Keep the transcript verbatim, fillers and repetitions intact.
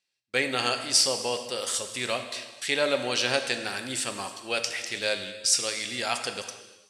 بينها إصابات خطيرة خلال مواجهات عنيفة مع قوات الاحتلال الإسرائيلي عقب